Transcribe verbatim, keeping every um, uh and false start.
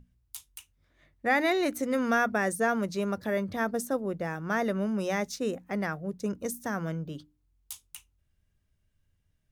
Ranar Litinin ma ba za mu je makaranta ba saboda malaminmu ya ce ana hutun Ista Monday.